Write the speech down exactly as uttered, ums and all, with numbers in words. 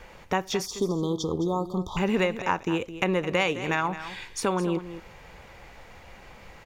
That's just human nature. We are competitive at the end of the day, you know? So when you